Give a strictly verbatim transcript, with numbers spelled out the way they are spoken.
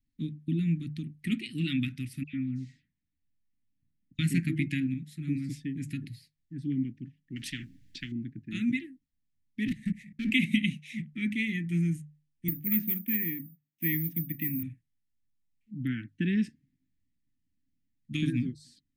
U- Ulan Bator. Creo que Ulan Bator suena más, más a capital, ¿no? Suena sí, más sí, estatus. Sí. Es Ulan Bator, la opción segunda que te digo. Ah, mira. Mira. Ok. Ok, entonces, por pura suerte, seguimos compitiendo. Va, tres. Dos, tres, ¿no? Dos.